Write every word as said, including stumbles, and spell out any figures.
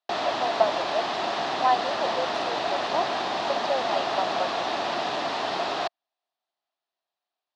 sẽ không bao giờ hết. Ngoài những người đơn siêu vượt tốc, sân chơi này còn có